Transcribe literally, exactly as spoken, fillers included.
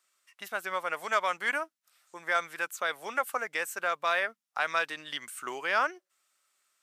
Diesmal sind wir auf einer wunderbaren Bühne und wir haben wieder zwei wundervolle Gäste dabei. Einmal den lieben Florian.